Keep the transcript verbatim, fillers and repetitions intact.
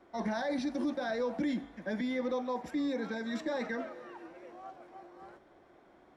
Ook hij zit er goed bij op drie. En wie hebben we dan op vier? Dus even eens kijken.